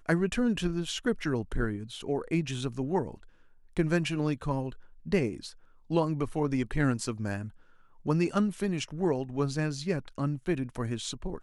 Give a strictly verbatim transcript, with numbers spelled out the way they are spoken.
I returned to the scriptural periods or ages of the world, conventionally called days, long before the appearance of man, when the unfinished world was as yet unfitted for his support.